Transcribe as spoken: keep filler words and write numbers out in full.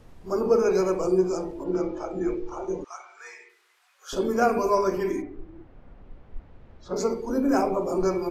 मनपर्ने गरेर भन्ने भन्ने थाल्यो थाल्यो संविधान बनाउँदाखेरि संसद कुनै पनि हालतमा भङ्ग